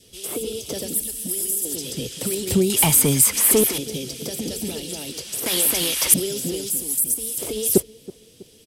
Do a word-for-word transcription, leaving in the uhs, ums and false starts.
C doesn't will it. Three three S's. C doesn't doesn't right right. Say it say it. Will will.